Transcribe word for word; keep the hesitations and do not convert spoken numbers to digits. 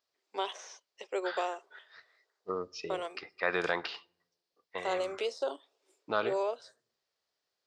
más despreocupada. Mm, sí, bueno, que, quédate tranqui. Dale, eh, empiezo. Dale. ¿Vos?